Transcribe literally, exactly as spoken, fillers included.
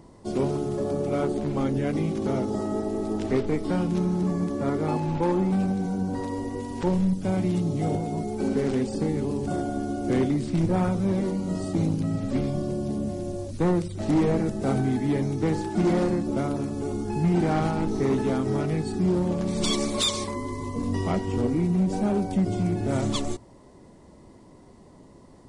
Son las mañanitas que te canta Gamboín, con cariño te deseo felicidades sin fin. Despierta, mi bien, despierta, mira que ya amaneció. Pacholín y salchichita